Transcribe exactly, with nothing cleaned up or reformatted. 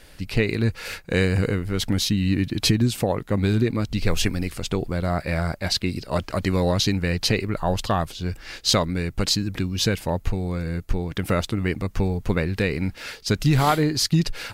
radikale, øh, hvad skal man sige, tillidsfolk og medlemmer, de kan jo simpelthen ikke forstå, hvad der er, er sket. Og, og det var jo også en veritabel afstraffelse, som øh, partiet blev udsat for på, øh, på den første november på, på valgdagen. Så de har det skidt,